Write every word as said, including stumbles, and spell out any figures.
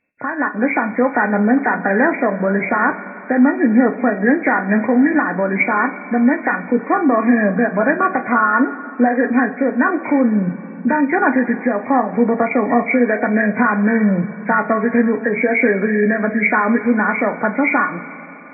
ถ้าหลักและสั่งเกี่ยวกับดำเนินการไปแล้วส่งบริษัทแต่มันถึงเหตุผลเรื่องการยังคงมีหลายบริษัทดำเนินการขุดข้อมบ่อเหตุแบบบ่ได้มาตรฐานและเหตุให้เกิดน้ำขุ่นดังเจ้าหน้าที่เกี่ยวข้องผู้ประสงค์ออกสื่อและตำแหน่งทานหนึ่งจากต่อวิทยุเอเชียเสรีในวันที่สามมิถุนายนสองพันสิบสาม